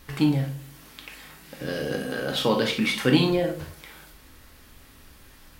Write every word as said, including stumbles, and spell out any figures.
Tinha uh, só dez quilos de farinha,